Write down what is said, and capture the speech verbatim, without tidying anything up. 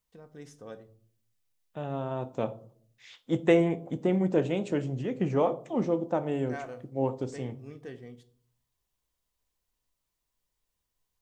Na Play Store. Ah, tá. E tem, e tem muita gente hoje em dia que joga ou o jogo tá meio, tipo, Cara, morto tem assim? muita gente.